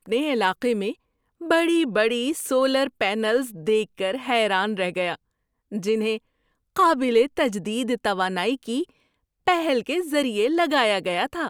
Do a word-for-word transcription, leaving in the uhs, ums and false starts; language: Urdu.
اپنے علاقے میں بڑی بڑی سولر پینلز دیکھ کر حیران رہ گیا جنہیں قابل تجدید توانائی کی پہل کے ذریعے لگایا گیا تھا۔